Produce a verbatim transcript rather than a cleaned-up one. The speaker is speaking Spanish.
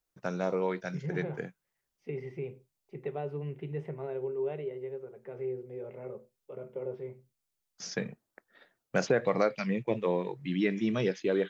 tan largo y tan diferente. Sí, sí, sí. Si te vas un fin de semana a algún lugar y ya llegas a la casa y es medio raro. Ahora, pero sí. Sí. Me hace acordar también cuando vivía en Lima y hacía viajes